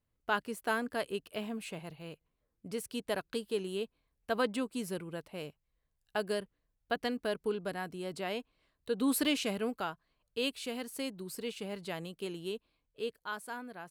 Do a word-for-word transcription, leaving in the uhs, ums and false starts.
پاکستان کا ایک اہم شہر ہے جس کی ترقی کے لیے توجہ کی ضرورت ہے اگر پتن پر پل بنا دیا جائے تو دوسرے شہروں کا ایک شہر سے دوسرے شہر جانے کے لیے ایک آسان راستہ